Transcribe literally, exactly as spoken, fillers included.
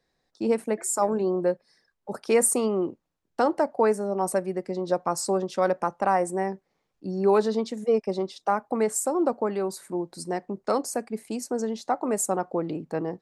Que reflexão linda. Porque, assim, tanta coisa da nossa vida que a gente já passou, a gente olha para trás, né? E hoje a gente vê que a gente está começando a colher os frutos, né? Com tanto sacrifício, mas a gente está começando a colheita, né?